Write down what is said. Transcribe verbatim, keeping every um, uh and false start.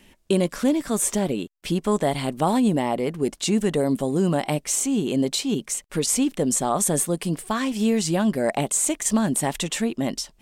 In a clinical study, people that had volume added with Juvederm Voluma X C in the cheeks perceived themselves as looking five years younger at six months after treatment.